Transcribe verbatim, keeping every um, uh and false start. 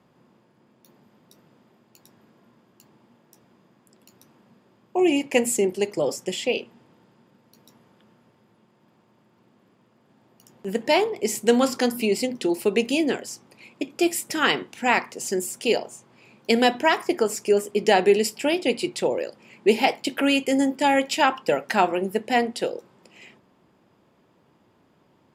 Or you can simply close the shape. The pen is the most confusing tool for beginners. It takes time, practice, and skills. In my Practical Skills Adobe Illustrator tutorial, we had to create an entire chapter covering the pen tool.